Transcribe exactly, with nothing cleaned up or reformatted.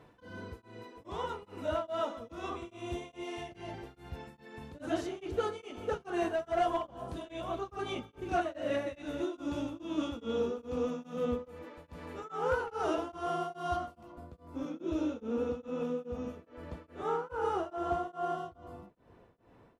本沢海優しい人に抱かれながらも強い男に惹かれてる